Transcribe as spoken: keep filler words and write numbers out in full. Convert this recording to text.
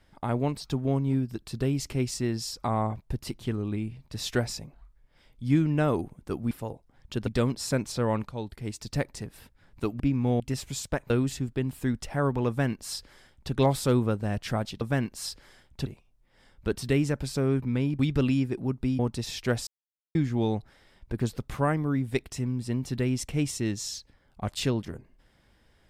I wanted to warn you that today's cases are particularly distressing. You know that we fall to the don't censor on Cold Case Detective, that we more disrespect those who've been through terrible events, to gloss over their tragic events. To But today's episode, may we believe it would be more distressing than usual, because the primary victims in today's cases are children.